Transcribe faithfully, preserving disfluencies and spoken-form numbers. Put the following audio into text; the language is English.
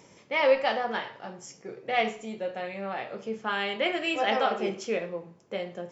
then I wake up then I'm like I'm screwed then I see the timing like okay fine then the thing is I thought can chill at home ten thirty